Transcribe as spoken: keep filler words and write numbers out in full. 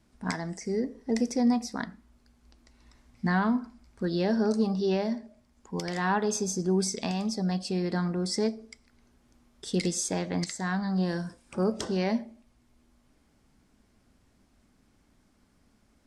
bottom two, hook it to the next one. Now put your hook in here, pull it out. This is the loose end, so make sure you don't lose it. Keep it safe and sound on your hook here.